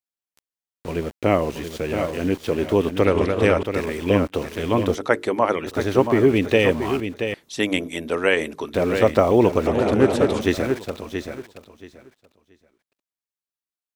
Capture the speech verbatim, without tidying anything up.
olivat pääosissa ja, ja nyt se oli tuotu todella teatteriin Lontooseen. Lontoossa kaikki on mahdollista. Se sopii hyvin teemaan. Singing in the rain, kun täällä sataa ulkona, mutta nyt satuu sisällä.